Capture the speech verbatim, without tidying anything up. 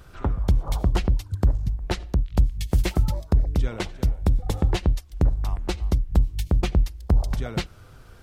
Jello. Jello.